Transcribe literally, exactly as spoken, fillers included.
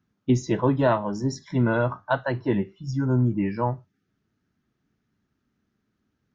Et ses regards escrimeurs attaquaient les physionomies des gens.